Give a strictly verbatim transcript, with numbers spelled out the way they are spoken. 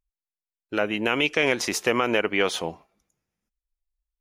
La dinámica en el sistema nervioso.